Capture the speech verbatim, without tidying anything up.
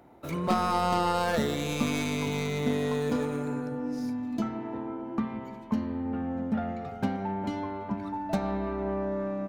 My ears.